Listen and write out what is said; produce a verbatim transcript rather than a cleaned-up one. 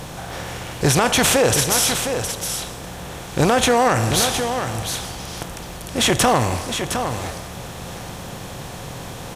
It's not your fists. It's not your fists. It's not your arms. It's not your arms. It's your tongue. It's your tongue.